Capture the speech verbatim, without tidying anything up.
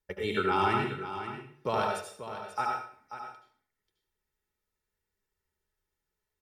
like eight or nine, but, but I, I